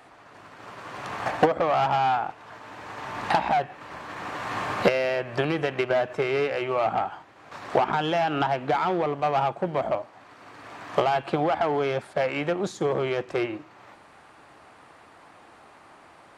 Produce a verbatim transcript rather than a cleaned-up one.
wuxuu ahaa ahad ee dunida dhibaateeyay ayuu ahaa waxaan leenahay gacan walba ha ku baxo laakiin waxa weeye faa'iido u soo hoyatay